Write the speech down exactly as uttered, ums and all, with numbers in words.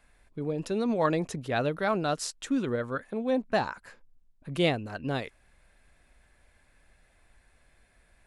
We went in the morning to gather ground nuts to the river and went back again that night.